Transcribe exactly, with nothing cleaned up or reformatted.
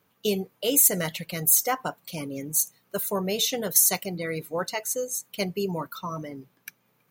In asymmetric and step-up canyons, the formation of secondary vortexes can be more common.